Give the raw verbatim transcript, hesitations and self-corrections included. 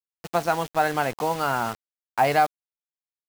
pasamos para el malecón a, a ir a